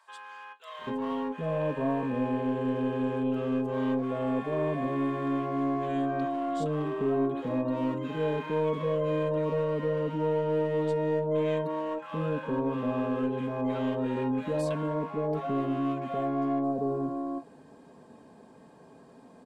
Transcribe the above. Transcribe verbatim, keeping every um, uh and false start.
Lávame, lávame con tu sangre, Cordero de Dios, y con alma limpia me presentaré.